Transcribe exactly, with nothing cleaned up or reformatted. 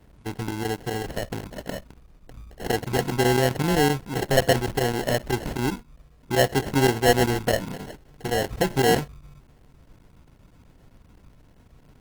you can be really clear what's happening. So to get the brilliant move, the step at the cell F is two. You have to see this whether it is that. So that's the clear.